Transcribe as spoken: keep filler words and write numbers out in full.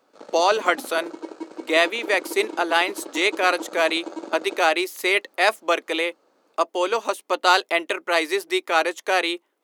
ਪੌਲ Hudson, ਗੈਵੀ vaccine alliance ਜੇ ਕਾਰਜਕਾਰੀ ਅਧਿਕਾਰੀ ਸੇਠ ਐਫ ਬਰਕਲੇ, ਅਪੋਲੋ ਹਸਪਤਾਲ ਐਂਟਰਪ੍ਰਾਈਜ਼ ਦੀ ਕਾਰਜਕਾਰੀ